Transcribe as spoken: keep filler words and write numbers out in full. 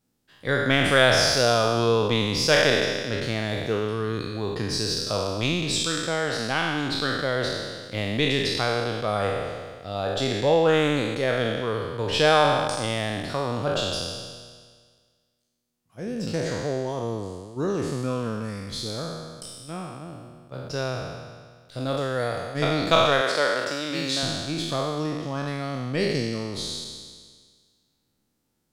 Eric Manfras uh, will be second mechanic. The crew will consist of winged sprint cars, non-winged sprint cars, and midgets piloted by uh, Jada Bowling, Gavin Boschel, and Colin Hutchinson. I didn't catch a whole lot of really familiar names there. No, no. But uh, another uh, maybe cup driver starting the team. He's, and, uh, he's probably planning on making those